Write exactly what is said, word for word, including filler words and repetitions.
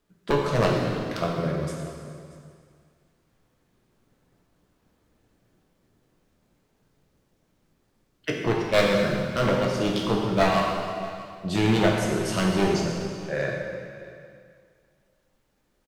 とかなり高くなります。結構使えますね。あの私帰国がじゅうにがつさんじゅうにちだったので、